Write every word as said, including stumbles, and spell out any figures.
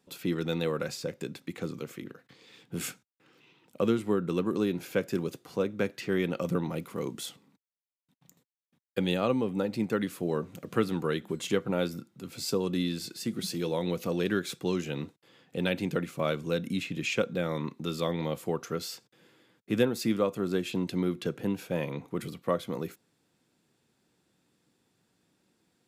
fever, then they were dissected because of their fever. Oof. Others were deliberately infected with plague bacteria and other microbes. In the autumn of nineteen thirty-four, a prison break, which jeopardized the facility's secrecy along with a later explosion in nineteen thirty-five, led Ishii to shut down the Zangma fortress. He then received authorization to move to Pinfang, which was approximately